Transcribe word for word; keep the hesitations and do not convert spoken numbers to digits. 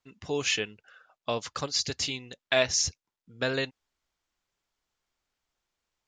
portion of Konstantin S. Melnikov's